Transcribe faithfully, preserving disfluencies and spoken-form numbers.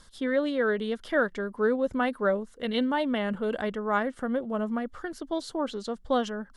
peculiarity of character grew with my growth, and in my manhood I derived from it one of my principal sources of pleasure.